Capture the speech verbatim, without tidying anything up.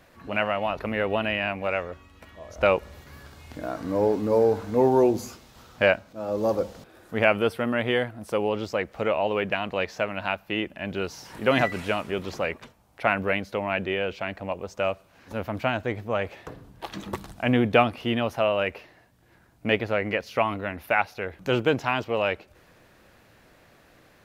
Whenever I want, come here at one A M, whatever. Oh, yeah. It's dope. Yeah, no, no, no rules. Yeah. I uh, love it. We have this rim right here, and so we'll just like put it all the way down to like seven and a half feet, and just, you don't even have to jump. You'll just like try and brainstorm ideas, try and come up with stuff. So if I'm trying to think of like a new dunk, he knows how to like make it so I can get stronger and faster. There's been times where like